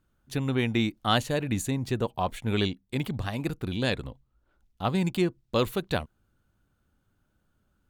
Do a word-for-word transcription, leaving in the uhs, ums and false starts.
ച്ചറിനു വേണ്ടി ആശാരി ഡിസൈൻ ചെയ്ത ഓപ്ഷനുകളിൽ എനിക്ക് ഭയങ്കര ത്രിൽ ആയിരുന്നു. അവ എനിക്ക് പെർഫെക്റ്റ് ആണ്.